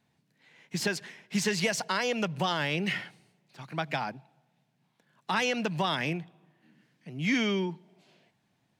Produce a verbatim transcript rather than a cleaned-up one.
He says, he says, yes, I am the vine, talking about God. I am the vine, and you